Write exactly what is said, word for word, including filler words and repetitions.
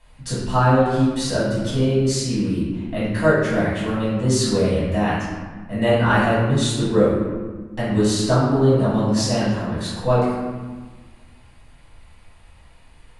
to piled heaps of decaying seaweed and cart tracks running this way and that, and then I had missed the road and was stumbling among sand hummocks quite